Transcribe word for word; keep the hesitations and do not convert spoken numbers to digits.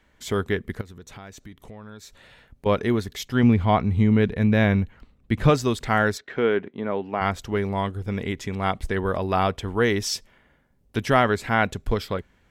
circuit because of its high-speed corners. But it was extremely hot and humid, and then because those tires could, you know, last way longer than the eighteen laps they were allowed to race, the drivers had to push like